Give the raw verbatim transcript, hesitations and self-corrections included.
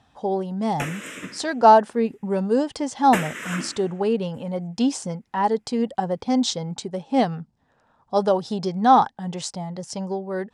holy men, Sir Godfrey removed his helmet and stood waiting in a decent attitude of attention to the hymn, although he did not understand a single word